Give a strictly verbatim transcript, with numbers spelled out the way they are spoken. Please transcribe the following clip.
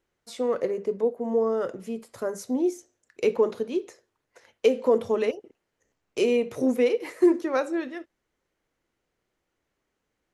Elle était beaucoup moins vite transmise et contredite et contrôlée et prouvée. Tu vois ce que je veux dire?